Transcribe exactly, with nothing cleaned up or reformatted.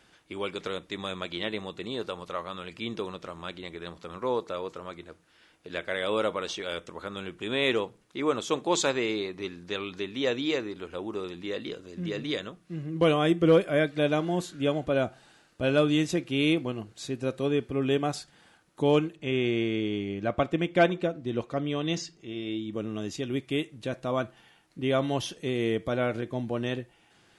igual que otro tema de maquinaria hemos tenido, estamos trabajando en el quinto con otras máquinas que tenemos también rotas, otras máquinas, la cargadora para llegar, trabajando en el primero, y bueno, son cosas de, de, de, del día a día, de los laburos del día a día, del día a día, ¿no? Bueno, ahí, pero ahí aclaramos, digamos, para, para la audiencia que, bueno, se trató de problemas con eh, la parte mecánica de los camiones, eh, y bueno, nos decía Luis que ya estaban, digamos, eh, para recomponer